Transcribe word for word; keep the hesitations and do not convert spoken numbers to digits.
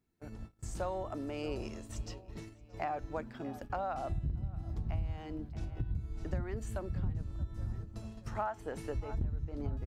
So amazed at what comes up, and they're in some kind of process that they've never been in